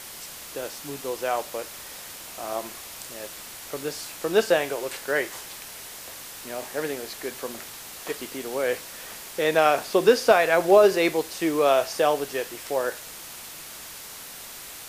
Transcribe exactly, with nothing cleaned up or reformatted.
uh, smooth those out. But um, yeah, from this from this angle, it looks great. You know, everything looks good from fifty feet away. And uh, so this side, I was able to uh, salvage it before